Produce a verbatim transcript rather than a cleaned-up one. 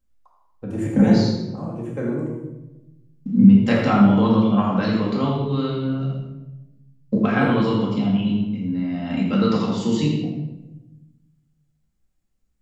فدي فكرة حلوة. بس اه دي فكرة جميلة. متك على الموضوع ده بصراحة بقالي فترة و... وبحاول أظبط يعني إيه إن يبقى ده تخصصي.